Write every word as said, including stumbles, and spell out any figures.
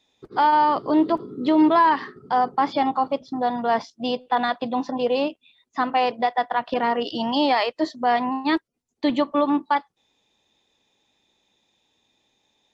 Uh, untuk jumlah uh, pasien COVID sembilan belas di Tanah Tidung sendiri sampai data terakhir hari ini yaitu sebanyak tujuh puluh empat